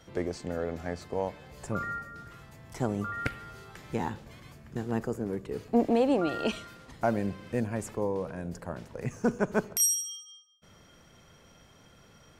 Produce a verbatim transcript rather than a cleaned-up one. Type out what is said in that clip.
Biggest nerd in high school? Tilly. Tilly. Yeah. No, Michael's number two. M maybe me. I mean, in high school and currently.